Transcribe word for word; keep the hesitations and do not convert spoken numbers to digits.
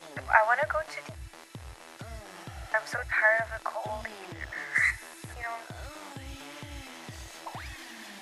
I want to go to the... I'm so tired of the cold here. You know...